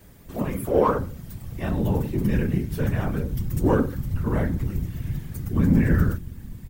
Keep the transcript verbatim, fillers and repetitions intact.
twenty-four and low humidity to have it work correctly. When they're